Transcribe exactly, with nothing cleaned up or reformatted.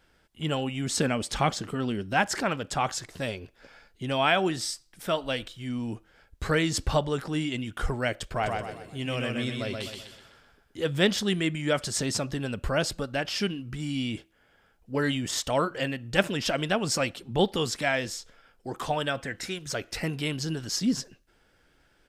you know, you were saying I was toxic earlier. That's kind of a toxic thing. You know, I always felt like you praise publicly and you correct privately. privately. You know, you know what, what I mean? Like, like, eventually maybe you have to say something in the press, but that shouldn't be where you start. And it definitely should. I mean, that was like both those guys were calling out their teams like ten games into the season.